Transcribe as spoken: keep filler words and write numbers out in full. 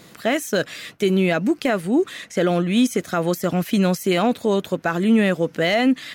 presse tenu à Bukavu. Selon lui, ces travaux seront financés entre autres par l'Union européenne,